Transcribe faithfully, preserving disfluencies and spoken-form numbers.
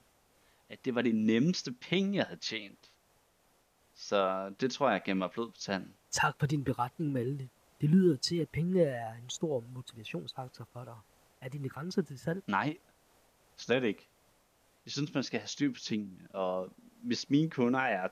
at det var de nemmeste penge, jeg havde tjent. Så det tror jeg gav mig blod på tanden. Tak for din beretning, Malte. Det lyder til, at pengene er en stor motivationsfaktor for dig. Er dine grænser til salg? Nej, slet ikke. Jeg synes, man skal have styr på tingene. Og hvis mine kunder er